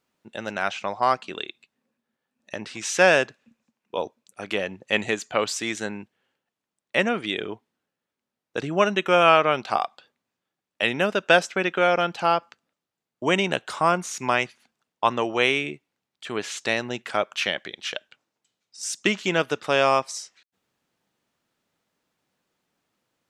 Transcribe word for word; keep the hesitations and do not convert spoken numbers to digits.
in the National Hockey League. And he said, well, again, in his postseason interview, that he wanted to go out on top. And you know the best way to go out on top? Winning a Conn Smythe on the way to a Stanley Cup championship. Speaking of the playoffs,